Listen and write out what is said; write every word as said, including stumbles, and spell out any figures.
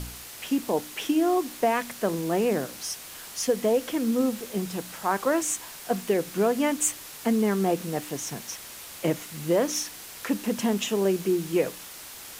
people peel back the layers so they can move into progress of their brilliance and their magnificence. If this could potentially be you,